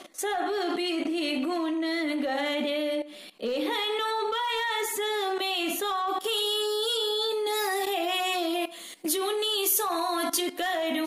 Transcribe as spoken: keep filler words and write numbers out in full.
सब विधि गुण गर एहनु बयस में शौकीन है। जुनी सोच करूं